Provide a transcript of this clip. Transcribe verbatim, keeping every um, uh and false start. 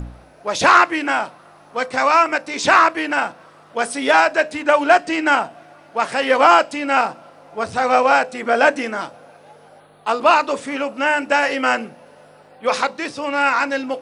وشعبنا وكرامة شعبنا وسيادة دولتنا وخيراتنا وثروات بلدنا. البعض في لبنان دائما يحدثنا عن المقاومة